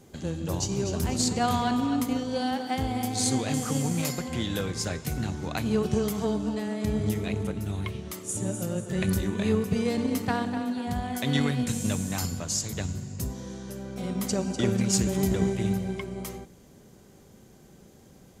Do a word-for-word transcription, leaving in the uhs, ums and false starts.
Từng chiều anh đón đưa em, dù em không muốn nghe bất kỳ lời giải thích nào của anh. Yêu thương hôm nay nhưng anh vẫn nói sợ tình anh yêu, yêu biến tan nhanh. Anh yêu em thật nồng nàn và say đắm. Em trong yêu từ giây phút đầu tiên.